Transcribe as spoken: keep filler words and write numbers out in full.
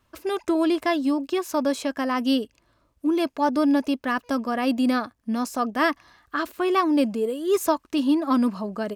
आफ्नो टोलीका योग्य सदस्यका लागि उनले पदोन्नति प्राप्त गराइदिन नसक्दा आफैलाई उनले धेरै शक्तिहीन अनुभव गरे।